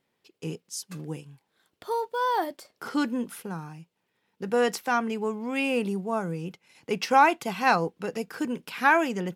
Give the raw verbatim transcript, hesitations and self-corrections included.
its wing. Poor bird. Couldn't fly. The bird's family were really worried. They tried to help, but they couldn't carry the little